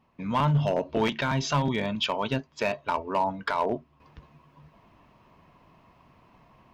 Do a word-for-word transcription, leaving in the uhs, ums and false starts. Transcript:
荃灣河背街收養左一隻流浪狗